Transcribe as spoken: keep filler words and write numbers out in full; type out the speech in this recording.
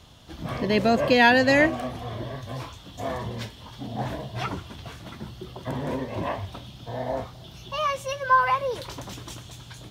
Did they both get out of there? Hey, I see them already.